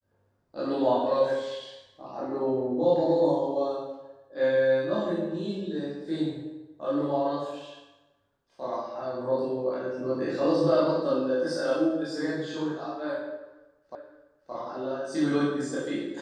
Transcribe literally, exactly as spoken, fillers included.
قال له ما اعرفش. قال له بابا بابا هو آه نهر النيل فين؟ قال له ما اعرفش. فراح مراته قالت للواد ايه خلاص بقى بطل تسأل ابوك لسه جاي من الشغل تعبان. فراح قال لها تسيب الواد يستفيد.